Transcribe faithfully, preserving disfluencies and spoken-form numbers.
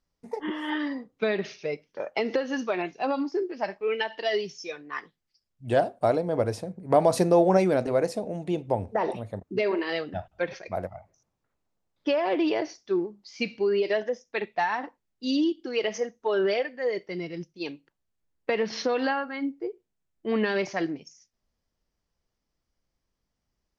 Perfecto. Entonces, bueno, vamos a empezar con una tradicional. ¿Ya? Vale, me parece. Vamos haciendo una y una, ¿te parece? Un ping-pong, por Dale, ejemplo. de una, de una. Ya. Perfecto. Vale, vale. ¿Qué harías tú si pudieras despertar y tuvieras el poder de detener el tiempo, pero solamente una vez al mes?